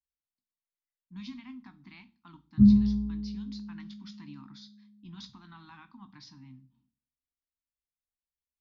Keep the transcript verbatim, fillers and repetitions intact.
No generen cap dret a l'obtenció de subvencions en anys posteriors i no es poden al·legar com a precedent.